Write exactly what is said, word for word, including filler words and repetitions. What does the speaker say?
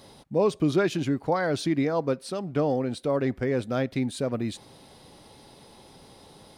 Most positions require C D L, but some don't, and starting pay is nineteen seventy.